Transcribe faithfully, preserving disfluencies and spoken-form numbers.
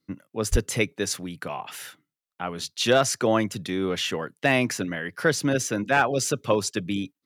was to take this week off. I was just going to do a short thanks and Merry Christmas, and that was supposed to be